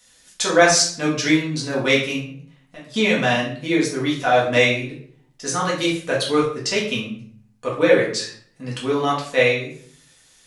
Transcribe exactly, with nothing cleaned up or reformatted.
To rest, no dreams, no waking, and here, man, here's the wreath I've made. 'Tis not a gift that's worth the taking, but wear it, and it will not fade.